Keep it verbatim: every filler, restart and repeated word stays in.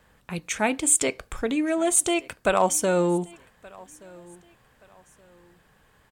I tried to stick pretty realistic, but also